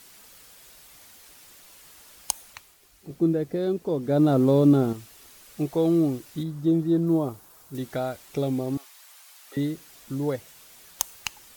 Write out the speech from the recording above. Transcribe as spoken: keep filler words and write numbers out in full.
Ukundeke nko Ghana lona nko ngu ijenzie noa lika klamam be lue.